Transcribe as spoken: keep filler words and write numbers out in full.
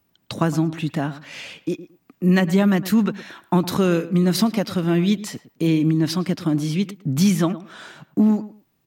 trois ans plus tard. Et Nadia Matoub, entre mille neuf cent quatre-vingt-huit et mille neuf cent quatre-vingt-dix-huit, dix ans, où